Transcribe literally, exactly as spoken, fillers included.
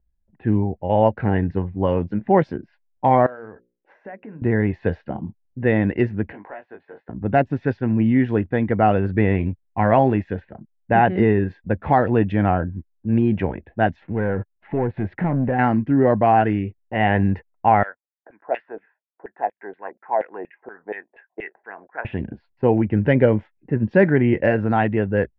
to all kinds of loads and forces. Our secondary system then is the compressive system, but that's the system we usually think about as being our only system. That mm-hmm. is the cartilage in our knee joint. That's where forces come down through our body, and our compressive protectors like cartilage prevent it from crushing us. So we can think of tensegrity as an idea that